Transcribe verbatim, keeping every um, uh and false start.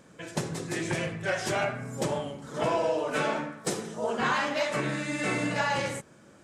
Sie sind der Schöpfung Krone. Oh nein, der Flüger ist